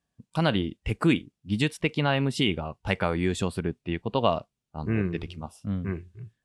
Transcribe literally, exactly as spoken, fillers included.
かなりテクい技術的な エムシー が大会を優勝するっていうことがあの、うん、出てきます、うんうん